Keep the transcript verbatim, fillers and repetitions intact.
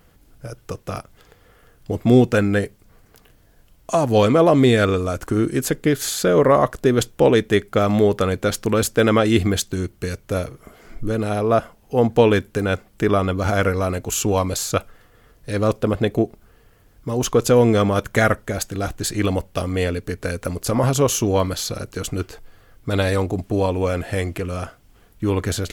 Tota, mutta muuten niin avoimella mielellä, että kyllä itsekin seuraa aktiivista politiikkaa ja muuta, niin tästä tulee sitten enemmän ihmistyyppi, että Venäjällä on poliittinen tilanne vähän erilainen kuin Suomessa. Ei välttämättä niin kuin, mä uskon, että se ongelma on, että kärkkäästi lähtisi ilmoittaa mielipiteitä, mutta samahan se on Suomessa, että jos nyt menee jonkun puolueen henkilöä julkisessa